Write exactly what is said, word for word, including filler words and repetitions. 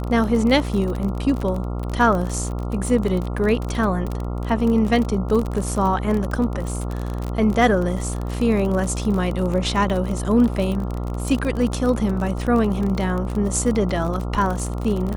Now his nephew and pupil, Talus, exhibited great talent, having invented both the saw and the compass, and Daedalus, fearing lest he might overshadow his own fame, secretly killed him by throwing him down from the citadel of Pallas Athene.